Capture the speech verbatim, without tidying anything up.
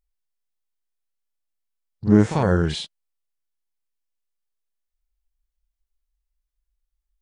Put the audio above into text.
refers